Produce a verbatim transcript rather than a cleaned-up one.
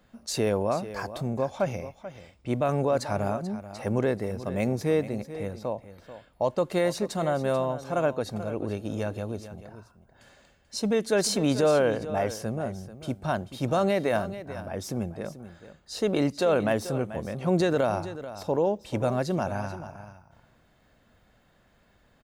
지혜와 다툼과 화해, 비방과 자랑, 재물에 대해서, 맹세 등에 대해서 어떻게 실천하며 살아갈 것인가를 우리에게 이야기하고 있습니다. 십일 절, 십이 절 말씀은 비판, 비방에 대한 말씀인데요. 십일 절 말씀을 보면 형제들아 서로 비방하지 마라.